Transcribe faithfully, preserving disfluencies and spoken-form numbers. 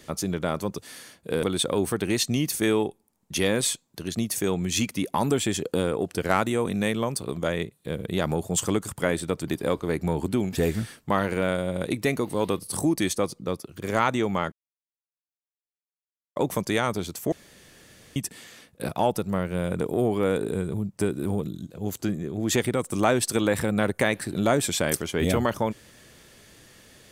Het is inderdaad, want uh, wel eens over, er is niet veel jazz, er is niet veel muziek die anders is uh, op de radio in Nederland. Wij uh, ja, mogen ons gelukkig prijzen dat we dit elke week mogen doen. Zeker. Maar uh, ik denk ook wel dat het goed is dat, dat radio maken, ook van theaters, het voor niet uh, altijd maar uh, de oren, uh, hoe, de, hoe, hoe, de, hoe zeg je dat, de luisteren leggen naar de kijk- en luistercijfers, weet ja. je wel, maar gewoon